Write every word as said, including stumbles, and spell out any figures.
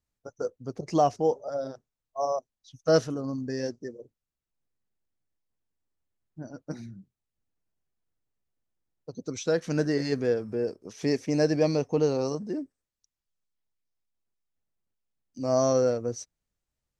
بت- بتطلع فوق. اه, آه شفتها في الاولمبياد دي برضه. انت كنت مشترك في نادي ايه؟ ب... ب... في في نادي بيعمل كل الرياضات دي؟ اه بس